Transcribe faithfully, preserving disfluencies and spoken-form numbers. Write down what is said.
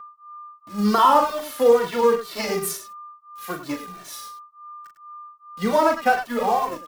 Model for your kids forgiveness. You want to cut through all of it.